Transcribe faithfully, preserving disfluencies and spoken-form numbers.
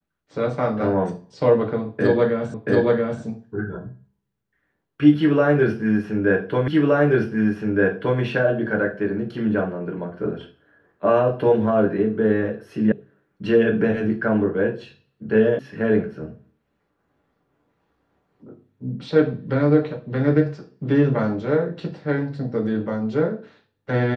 Sıra sende. Tamam. Sor bakalım. Evet, Yolla gelsin. evet. Yolla gelsin. Buyurun. Peaky Blinders dizisinde Tommy Peaky Blinders dizisinde Tommy Shelby karakterini kim canlandırmaktadır? A. Tom Hardy, B. Cillian, C. Benedict Cumberbatch, D. Harrington. Şey Benedict, Benedict değil bence. Kit Harington da değil bence. Ee,